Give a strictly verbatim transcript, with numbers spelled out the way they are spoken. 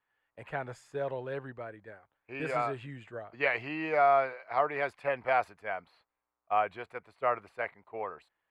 and kind of settle everybody down. He, this uh, is a huge drive. Yeah, he uh, already has ten pass attempts uh, just at the start of the second quarter.